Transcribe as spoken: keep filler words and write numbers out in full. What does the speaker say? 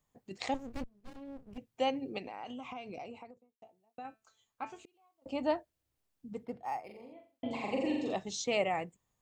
بتخاف جدًا، جدًا من أقل حاجة، أي حاجة فيها شقلبة. عارفة في لعبة كده بتبقى اللي هي الحاجات اللي بتبقى في الشارع دي.